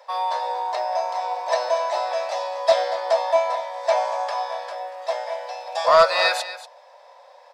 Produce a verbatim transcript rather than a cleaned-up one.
What if